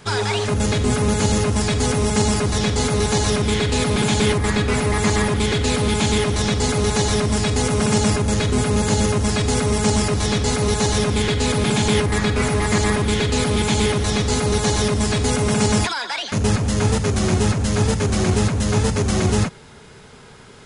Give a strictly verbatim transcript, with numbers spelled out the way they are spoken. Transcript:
Come on, buddy.